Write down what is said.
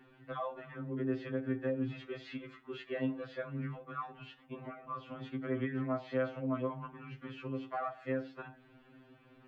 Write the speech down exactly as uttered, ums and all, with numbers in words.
obedecer a critérios específicos que ainda serão divulgados em graduações que prevejam acesso ao maior número de pessoas para a festa.